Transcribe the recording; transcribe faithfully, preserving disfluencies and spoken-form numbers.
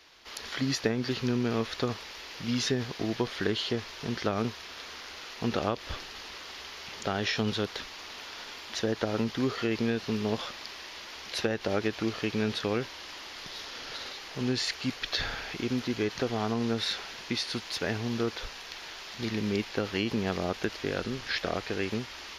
fließt eigentlich nur mehr auf der Wiese Oberfläche entlang und ab. Da es schon seit zwei Tagen durchregnet und noch zwei Tage durchregnen soll. Und es gibt eben die Wetterwarnung, dass bis zu zweihundert Millimeter Regen erwartet werden, Starkregen.